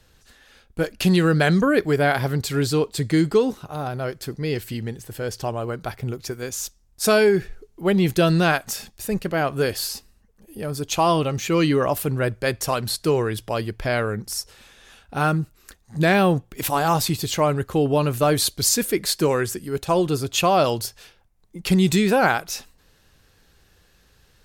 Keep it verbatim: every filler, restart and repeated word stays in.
But can you remember it without having to resort to Google? I know it took me a few minutes the first time I went back and looked at this. So when you've done that, think about this. You know, as a child, I'm sure you were often read bedtime stories by your parents. Um, now, if I ask you to try and recall one of those specific stories that you were told as a child, can you do that?